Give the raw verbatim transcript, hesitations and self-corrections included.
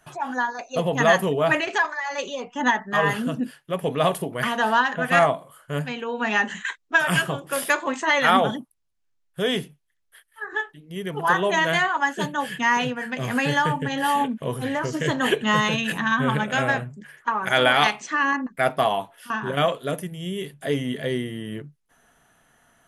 จำรายละเอียดแล้วผมขเล่านาดถูกวะไม่ได้จำรายละเอียดขนาดเอาแล้วนั้นแล้วผมเล่าถูกไหมอ่าแต่ว่ามันก็คร่าวๆฮะไม่รู้เหมือนกันมันอ้าวก็คงก็ก็คงใช่แหละอ้าวมั้ง เฮ้ยอย่างนี้เดี๋ยวมันเพราะว่าจะล่มนะเนื้อเรื่องมันสนุกไงมันไม่โอเคไม่โล่งไม่โล่งโอเคเป็นเรื่องโอเค สนุกไงอ่า มันก็เออแบบต่อสู้อ่ะแล้วแอคชั่นตาต่อค่ะแล้วแล้วทีนี้ไอไอ